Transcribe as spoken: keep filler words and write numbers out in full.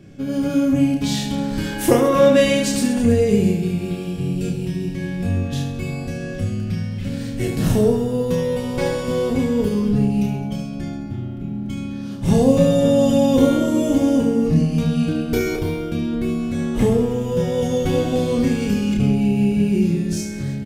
Reach from age to age and holy, holy, holy.